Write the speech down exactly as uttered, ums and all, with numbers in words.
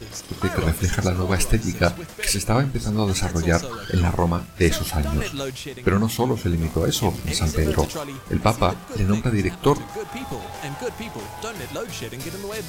que refleja la nueva estética que se estaba empezando a desarrollar en la Roma de esos años. Pero no solo se limitó a eso en San Pedro. El Papa le nombra director